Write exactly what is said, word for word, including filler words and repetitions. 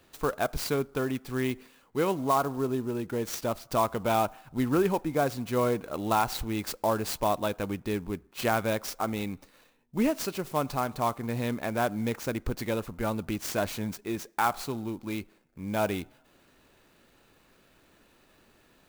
for episode thirty-three. We have a lot of really, really great stuff to talk about. We really hope you guys enjoyed last week's Artist Spotlight that we did with Javex. I mean, we had such a fun time talking to him, and that mix that he put together for Beyond the Beats sessions is absolutely nutty.